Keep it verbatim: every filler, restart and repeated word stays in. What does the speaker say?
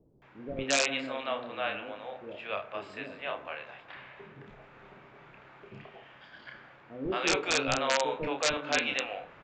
御台にその名を唱える者を主は罰せずにはおかれない。あのよくあの教会の会議でも